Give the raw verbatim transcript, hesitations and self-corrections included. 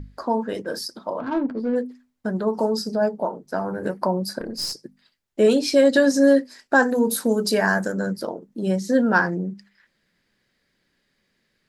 COVID 的时候，他们不是很多公司都在广招那个工程师，连一些就是半路出家的那种，也是蛮